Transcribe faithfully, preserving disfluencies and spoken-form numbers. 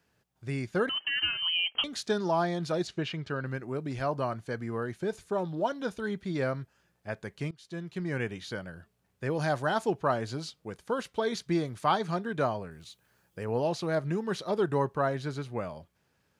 The thirtieth Kingston Lions Ice Fishing Tournament will be held on February fifth from one to three p m at the Kingston Community Center. They will have raffle prizes, with first place being five hundred dollars. They will also have numerous other door prizes as well.